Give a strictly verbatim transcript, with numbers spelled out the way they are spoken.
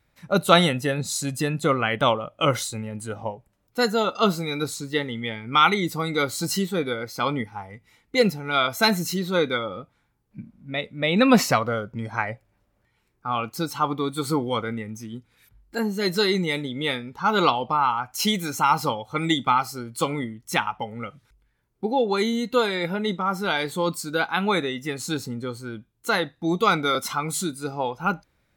而转眼间时间就来到了二十年之后。在这二十年的时间里面，玛丽从一个十七岁的小女孩变成了三十七岁的没没那么小的女孩。好，这差不多就是我的年纪。但是在这一年里面，他的老爸妻子杀手亨利八世终于驾崩了。不过唯一对亨利八世来说值得安慰的一件事情，就是在不断的尝试之后，他